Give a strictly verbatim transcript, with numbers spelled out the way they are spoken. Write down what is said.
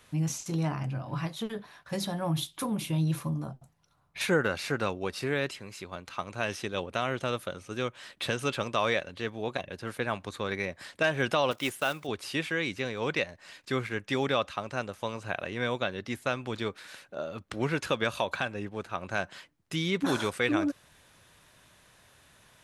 那个系列来着，我还是很喜欢这种重悬疑风的。是的，是的，我其实也挺喜欢《唐探》系列，我当时他的粉丝，就是陈思诚导演的这部，我感觉就是非常不错的一个电影。但是到了第三部，其实已经有点就是丢掉《唐探》的风采了，因为我感觉第三部就，呃，不是特别好看的一部《唐探》，第一部就非常